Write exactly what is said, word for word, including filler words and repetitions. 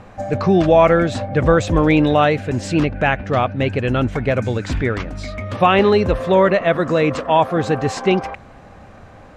The cool waters, diverse marine life, and scenic backdrop make it an unforgettable experience. Finally, the Florida Everglades offers a distinct